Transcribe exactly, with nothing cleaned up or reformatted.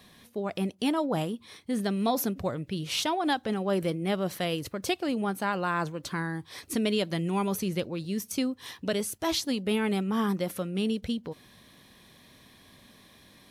For and in a way, this is the most important piece, showing up in a way that never fades, particularly once our lives return to many of the normalcies that we're used to, but especially bearing in mind that for many people,